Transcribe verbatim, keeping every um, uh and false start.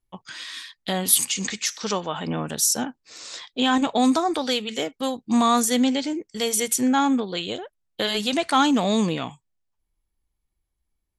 E, çünkü Çukurova hani orası. Yani ondan dolayı bile bu malzemelerin lezzetinden dolayı e, yemek aynı olmuyor.